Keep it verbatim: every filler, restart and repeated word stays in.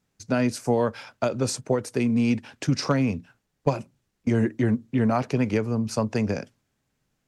It's nice for uh, the supports they need to train, but you're you're you're not going to give them something that